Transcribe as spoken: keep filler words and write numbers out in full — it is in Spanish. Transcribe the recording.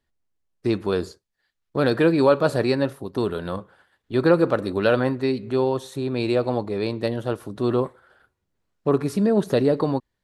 Sí, pues, bueno, creo que igual pasaría en el futuro, ¿no? Yo creo que particularmente yo sí me iría como que veinte años al futuro, porque sí me gustaría como